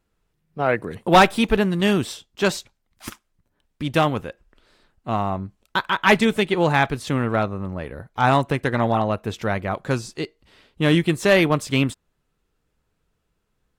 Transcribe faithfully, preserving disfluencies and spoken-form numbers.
I agree. Why keep it in the news? Just be done with it. Um, I, I do think it will happen sooner rather than later. I don't think they're going to want to let this drag out because it. You know, you can say once the game's